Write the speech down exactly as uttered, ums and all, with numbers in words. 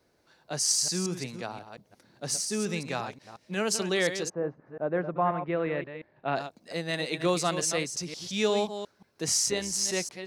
A soothing God. A soothing God. Notice the lyrics. It says, uh, there's a balm in Gilead. Uh, and then it goes on to say, to heal the sin-sick